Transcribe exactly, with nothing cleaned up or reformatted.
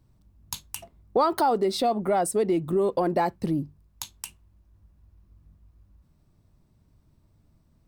one cow dey chop grass wey dey grow under tree.